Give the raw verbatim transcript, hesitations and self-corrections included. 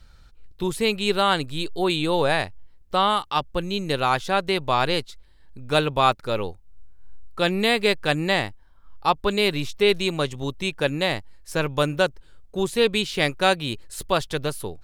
तुसें गी र्‌हानगी होई होऐ तां अपनी नराशा दे बारे च गल्ल-बात करो, कन्नै गै कन्नै अपने रिश्ते दी मजबूती कन्नै सरबंधत कुसै बी शैंका गी स्पश्ट दस्सो।